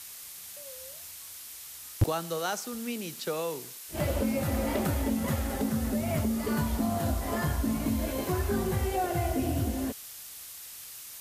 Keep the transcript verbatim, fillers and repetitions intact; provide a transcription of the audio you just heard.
Cuando das un mini show.